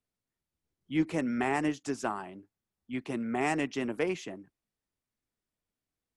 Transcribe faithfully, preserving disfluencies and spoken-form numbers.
You can manage design, you can manage innovation,